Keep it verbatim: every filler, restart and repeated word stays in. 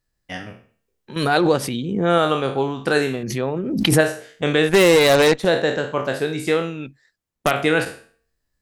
Mm, Algo así, a lo mejor otra dimensión. Quizás en vez de haber hecho la teletransportación, hicieron, partieron